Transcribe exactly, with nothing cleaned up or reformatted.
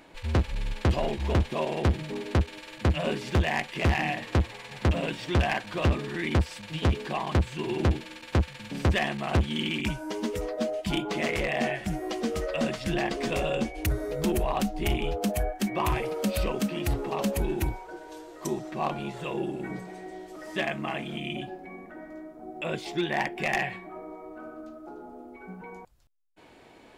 Hallgatom, özleke, özlek a riszti kanzú, szemei kikeje, özlek buati, baj soki spaku, kupamizó, szemei özleke.